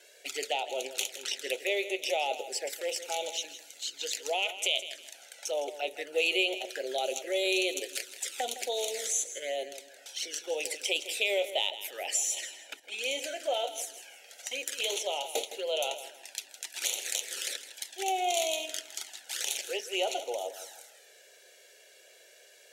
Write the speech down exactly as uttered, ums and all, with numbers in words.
We did that one, and she did a very good job. It was her first time, and she, she just rocked it. So I've been waiting. I've got a lot of gray in the temples, and she's going to take care of that for us. These are the gloves. See, it peels off. Peel it off. Yay! Where's the other glove?